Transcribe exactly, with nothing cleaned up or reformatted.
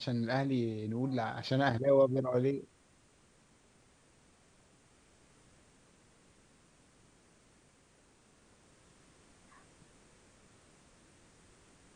عشان الاهلي نقول لا، عشان اهلاوي وابن عليه.